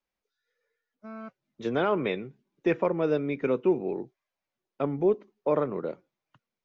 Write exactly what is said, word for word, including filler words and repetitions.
Generalment té forma de microtúbul, embut o ranura.